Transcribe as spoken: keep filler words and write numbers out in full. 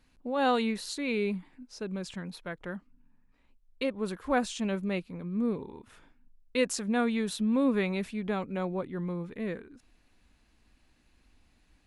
Well, you see, said Mister Inspector, it was a question of making a move. It's of no use moving if you don't know what your move is.